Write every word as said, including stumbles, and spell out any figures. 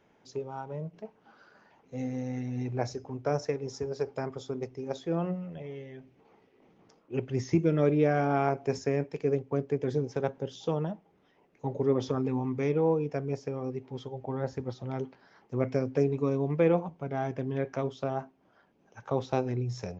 aproximadamente. Eh, las circunstancias del incendio se están en proceso de investigación. Eh, en principio no habría antecedentes que den cuenta de intervención de terceras personas. Concurrió personal de bomberos y también se dispuso concurrencia personal de parte del técnico de bomberos para determinar causa, las causas del incendio.